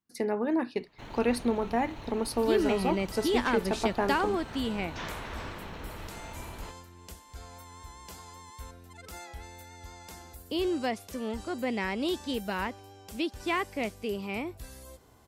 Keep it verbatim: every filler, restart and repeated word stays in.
на винахід, корисну модель, промисловий зразок засвідчується патентом. इन वस्तुओं को बनाने के बाद वे क्या करते हैं?